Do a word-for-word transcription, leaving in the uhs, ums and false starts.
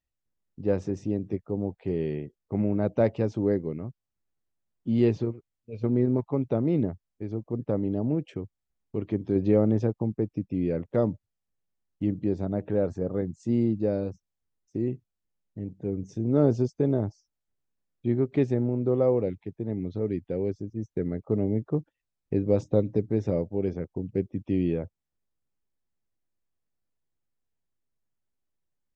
ya se siente como que, como un ataque a su ego, ¿no? Y eso, eso mismo contamina, eso contamina mucho, porque entonces llevan esa competitividad al campo y empiezan a crearse rencillas, ¿sí? Entonces, no, eso es tenaz. Yo digo que ese mundo laboral que tenemos ahorita o ese sistema económico es bastante pesado por esa competitividad.